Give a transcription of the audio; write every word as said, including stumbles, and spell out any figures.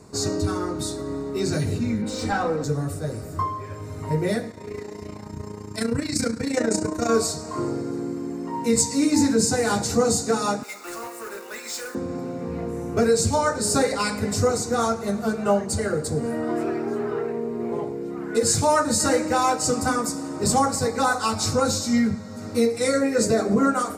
sometimes is a huge challenge of our faith. Amen? And reason being is because it's easy to say I trust God in comfort and leisure, but it's hard to say I can trust God in unknown territory. It's hard to say God sometimes, it's hard to say God, I trust you in areas that we're not